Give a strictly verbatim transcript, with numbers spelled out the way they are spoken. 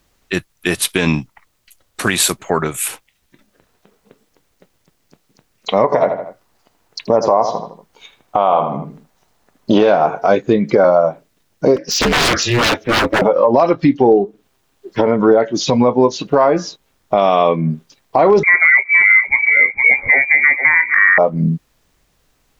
it, it's been pretty supportive. Okay. That's awesome. Um, yeah, I think, uh, sometimes, you know, I feel like a lot of people kind of react with some level of surprise. Um, I was, um,